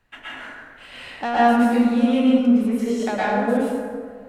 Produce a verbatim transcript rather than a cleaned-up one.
Äh, für diejenigen, die sich äh,